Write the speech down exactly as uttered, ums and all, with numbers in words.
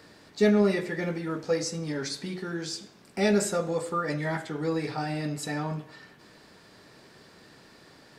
Generally, if you're going to be replacing your speakers and a subwoofer and you're after really high-end sound,